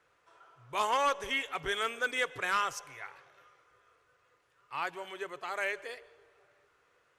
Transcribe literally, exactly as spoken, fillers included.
बहुत ही अभिनंदनीय प्रयास किया है। आज वो मुझे बता रहे थे